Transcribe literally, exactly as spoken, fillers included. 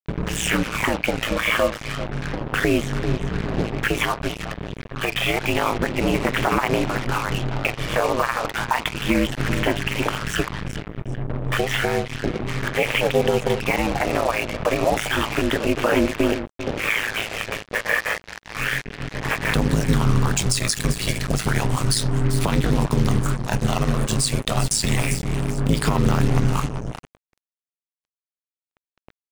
some help into my house. Please, please help me. I can't deal with the music from my neighbor's party. It's so loud, I can hear the footsteps getting closer. Please, friends, I think he knows I'm getting annoyed, but he won't stop until he finds me. Don't let non-emergencies compete with real ones. Find your local number at non emergency dot c a. Ecom nine one one.